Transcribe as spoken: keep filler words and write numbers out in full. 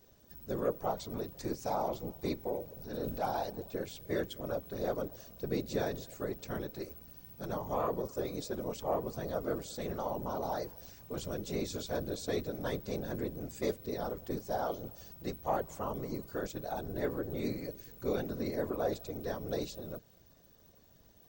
There were approximately two thousand people that had died, that their spirits went up to heaven to be judged for eternity. And a horrible thing, he said, the most horrible thing I've ever seen in all my life was when Jesus had to say to nineteen fifty out of two thousand, depart from me, you cursed, I never knew you. Go into the everlasting damnation.